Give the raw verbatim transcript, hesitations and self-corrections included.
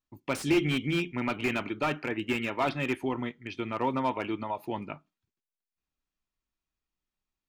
В последние дни мы могли наблюдать проведение важной реформы Международного валютного фонда.